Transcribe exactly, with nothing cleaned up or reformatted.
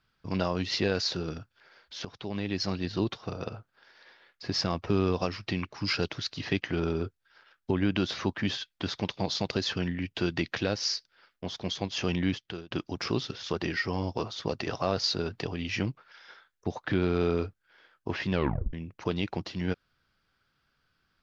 On a réussi à se, se retourner les uns les autres. euh, c'est c'est un peu rajouter une couche à tout ce qui fait que le, au lieu de se focus, de se concentrer sur une lutte des classes, on se concentre sur une lutte de autre chose, soit des genres, soit des races, euh, des religions, pour que, au final, une poignée continue